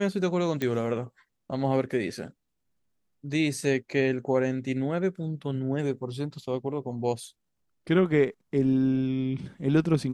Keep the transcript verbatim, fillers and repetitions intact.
Estoy de acuerdo contigo, la verdad. Vamos a ver qué dice. Dice que el cuarenta y nueve punto nueve por ciento está de acuerdo con vos. Creo que el, el otro